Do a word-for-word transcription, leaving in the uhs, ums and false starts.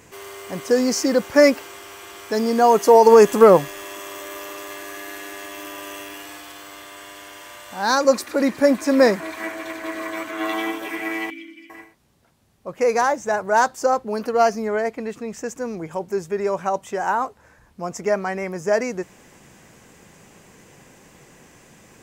Until you see the pink, then you know it's all the way through. That looks pretty pink to me. Okay guys, that wraps up winterizing your air conditioning system. We hope this video helps you out. Once again, my name is Eddie.